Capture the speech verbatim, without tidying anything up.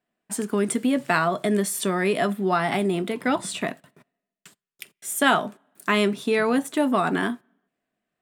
is going to be about and the story of why I named it Girls Trip. So, I am here with Giovanna.